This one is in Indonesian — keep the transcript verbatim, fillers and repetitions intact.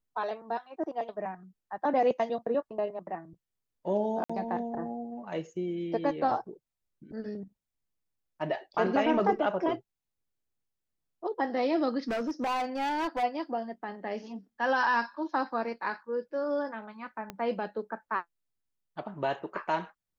Palembang itu tinggal nyebrang, atau dari Tanjung Priok tinggal nyebrang Oh, ke Jakarta. I see. Dekat kok. Aku Hmm. ada Dari pantainya Jakarta bagus apa tuh? dekat. Oh, pantainya bagus-bagus, banyak, banyak banget pantainya. Kalau aku favorit aku tuh namanya Pantai Batu Ketan. Apa? Batu Ketan?